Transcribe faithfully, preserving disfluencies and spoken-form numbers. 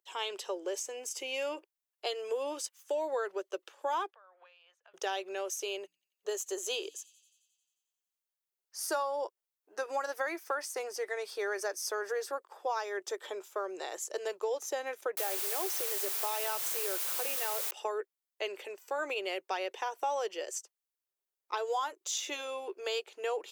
time to listens to you and moves forward with the proper ways of diagnosing this disease. So the, one of the very first things you're going to hear is that surgery is required to confirm this. And the gold standard for diagnosing is a biopsy or cutting out part and confirming it by a pathologist. I want to make note